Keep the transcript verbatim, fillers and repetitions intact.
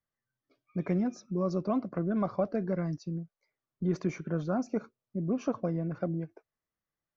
Наконец, была затронута проблема охвата гарантиями действующих гражданских и бывших военных объектов.